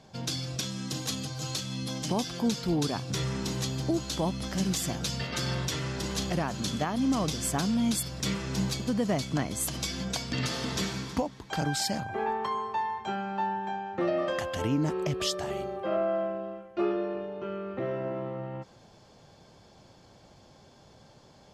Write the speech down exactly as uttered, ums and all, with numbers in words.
Pop kultura u Pop karuselu. Radnim danima od osamnaest do devetnaest. Pop karusel. Katarina Epstein.